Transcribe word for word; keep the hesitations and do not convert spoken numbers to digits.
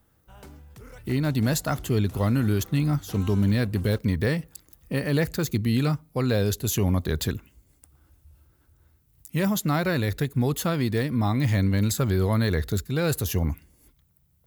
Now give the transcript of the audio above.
En af de mest aktuelle grønne løsninger, som dominerer debatten i dag, er elektriske biler og ladestationer dertil. Her hos Schneider Electric modtager vi i dag mange henvendelser vedrørende elektriske ladestationer.